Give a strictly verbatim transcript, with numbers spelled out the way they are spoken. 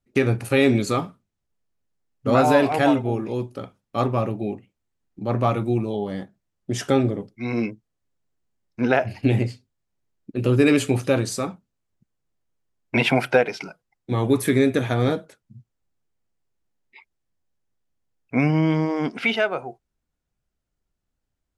كده انت فاهمني صح؟ اللي ما هو زي اه اربع الكلب رجول. والقطة، اربع رجول. باربع رجول هو يعني، مش كانجرو. امم لا. ماشي. انت قلت لي مش مفترس صح؟ مش مفترس، لا. موجود في جنينة الحيوانات. امم في شبهه.